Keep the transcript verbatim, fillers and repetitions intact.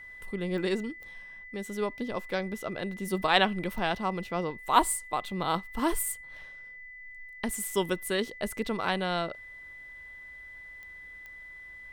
Frühling gelesen. Mir ist das überhaupt nicht aufgegangen, bis am Ende die so Weihnachten gefeiert haben. Und ich war so, was? Warte mal, was? Es ist so witzig. Es geht um eine